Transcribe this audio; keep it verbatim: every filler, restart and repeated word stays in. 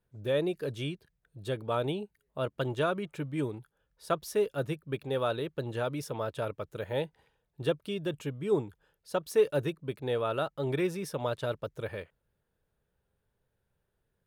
दैनिक अजीत, जगबानी और पंजाबी ट्रिब्यून सबसे अधिक बिकने वाले पंजाबी समाचार पत्र हैं, जबकि द ट्रिब्यून सबसे अधिक बिकने वाला अंग्रेज़ी समाचार पत्र है।